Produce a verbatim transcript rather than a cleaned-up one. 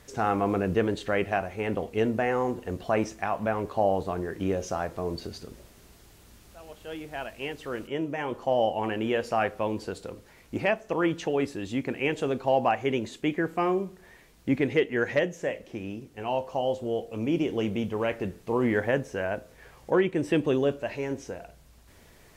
This time I'm going to demonstrate how to handle inbound and place outbound calls on your E S I phone system. I will show you how to answer an inbound call on an E S I phone system. You have three choices. You can answer the call by hitting speakerphone. You can hit your headset key and all calls will immediately be directed through your headset, or you can simply lift the handset.